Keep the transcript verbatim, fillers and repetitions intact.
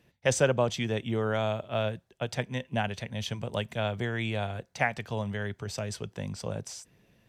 has said about you that you're a, a, a techni- not a technician, but like uh, very uh, tactical and very precise with things. So that's